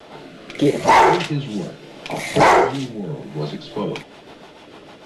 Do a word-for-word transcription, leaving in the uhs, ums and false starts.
In his work, a whole new world was exposed.